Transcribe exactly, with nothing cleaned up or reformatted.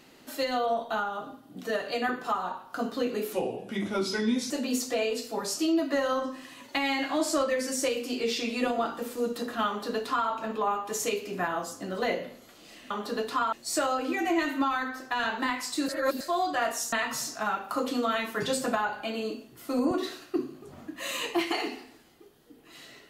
Fill uh, the inner pot completely full. Because there needs to be space for steam to build, and also there's a safety issue. You don't want the food to come to the top and block the safety valves in the lid. Um, to the top. So here they have marked uh, max two thirds full. That's max uh, cooking line for just about any food. and,